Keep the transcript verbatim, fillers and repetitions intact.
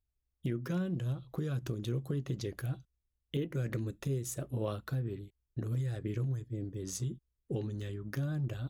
Uganda ku yatungire okwetegyeka, Edward Muteesa owa kabiri niwe yabaire omwebembezi omunya-Uganda